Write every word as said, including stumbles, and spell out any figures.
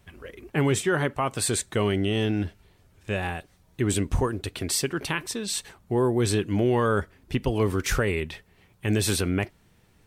and rate. And was your hypothesis going in that it was important to consider taxes, or was it more people overtrade, and this is a mechanism